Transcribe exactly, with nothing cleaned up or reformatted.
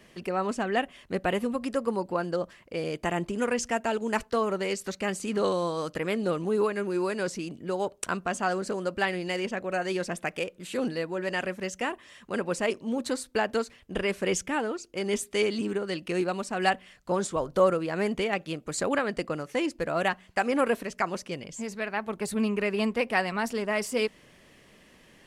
el que vamos a hablar, me parece un poquito como cuando eh, Tarantino rescata a algún actor de estos que han sido tremendos, muy buenos, muy buenos, y luego han pasado a un segundo plano y nadie se acuerda de ellos hasta que shum, le vuelven a refrescar. Bueno, pues hay muchos platos refrescados en este libro del que hoy vamos a hablar, con su autor, obviamente, a quien pues seguramente conocéis, pero ahora también os refrescamos quién es. Es verdad, porque es un ingrediente que además le da ese